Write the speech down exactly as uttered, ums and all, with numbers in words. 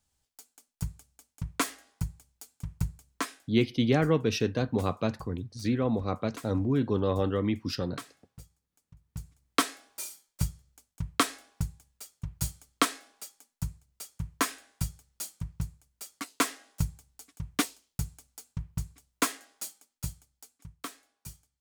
یکدیگر را به شدت محبت کنید، زیرا محبت انبوه گناهان را می‌پوشاند.